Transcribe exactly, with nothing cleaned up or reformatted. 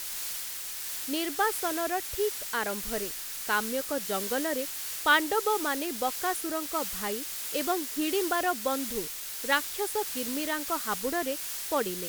ନିର୍ବାସନର ଠିକ୍ ଆରମ୍ଭରେ, କାମ୍ୟକ ଜଙ୍ଗଲରେ ପାଣ୍ଡବମାନେ ବକାସୁରଙ୍କ ଭାଇ ଏବଂ ହିଡ଼ିମ୍ବାର ବନ୍ଧୁ ରାକ୍ଷସ କିର୍ମୀରାଙ୍କ ହାବୁଡ଼ରେ ପଡ଼ିଲେ ।